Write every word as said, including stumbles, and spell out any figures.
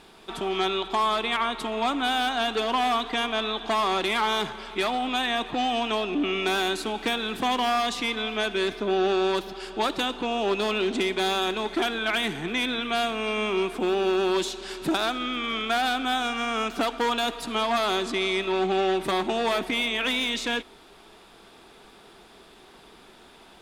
ما القارعة وما أدراك ما القارعة يوم يكون الناس كالفراش المبثوث وتكون الجبال كالعهن المنفوش فأما من ثقلت موازينه فهو في عيشة